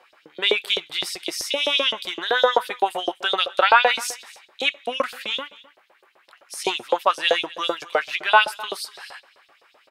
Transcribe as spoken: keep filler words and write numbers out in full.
meio que disse que sim, que não, ficou voltando atrás. E por fim, sim, vamos fazer aí um plano de corte de gastos.